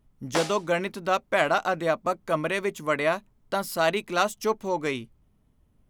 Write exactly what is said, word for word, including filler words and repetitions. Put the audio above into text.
ਜਦੋਂ ਗਣਿਤ ਦਾ ਭੈੜਾ ਅਧਿਆਪਕ ਕਮਰੇ ਵਿੱਚ ਵੜਿਆ ਤਾਂ ਸਾਰੀ ਕਲਾਸ ਚੁੱਪ ਹੋ ਗਈ।